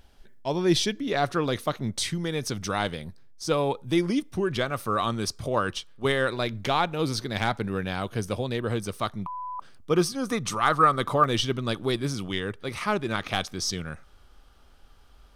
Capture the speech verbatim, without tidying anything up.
Although they should be after like fucking two minutes of driving. So they leave poor Jennifer on this porch where like God knows what's going to happen to her now because the whole neighborhood's a fucking but as soon as they drive around the corner, they should have been like, wait, this is weird. Like, how did they not catch this sooner?